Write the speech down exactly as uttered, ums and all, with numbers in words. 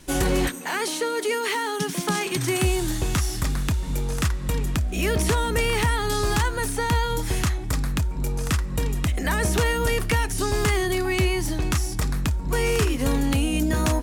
I showed you how to fight your demons. You taught me how to love myself. And I swear we've got so many reasons. We don't need no